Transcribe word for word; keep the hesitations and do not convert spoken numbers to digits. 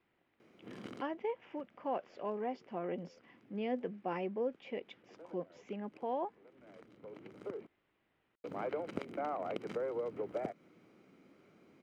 are there food courts or restaurants near the Bible Church Singapore? I don't think now. I could very well go back.